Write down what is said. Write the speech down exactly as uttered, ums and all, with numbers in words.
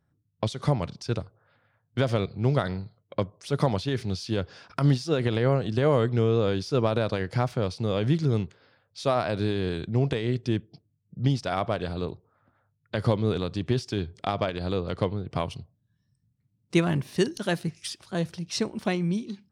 og så kommer det til dig. I hvert fald nogle gange. Og så kommer chefen og siger, jamen I sidder ikke og laver, I laver jo ikke noget, og I sidder bare der og drikker kaffe og sådan noget. Og i virkeligheden, så er det nogle dage det meste arbejde, jeg har lavet, er kommet, eller det bedste arbejde, jeg har lavet, er kommet i pausen. Det var en fed refleks- refleksion fra Emil.